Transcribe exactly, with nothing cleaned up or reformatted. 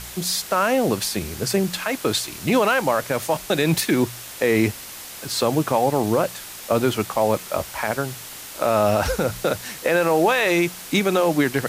style of scene, the same type of scene. You and I, Mark, have fallen into a, some would call it a rut, others would call it a pattern. Uh, and in a way, even though we're different